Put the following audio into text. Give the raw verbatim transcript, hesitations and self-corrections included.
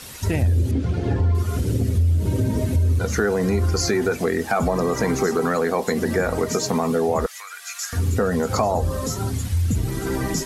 Stand. It's really neat to see that we have one of the things we've been really hoping to get, which is some underwater footage during a call.